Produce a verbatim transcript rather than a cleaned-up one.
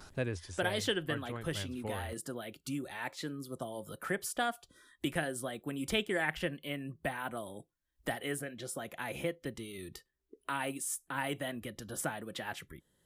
That is to say. But I should have been like pushing you guys to like do actions with all of the crypt stuff, because like when you take your action in battle, that isn't just like I hit the dude. I I then get to decide which attribute.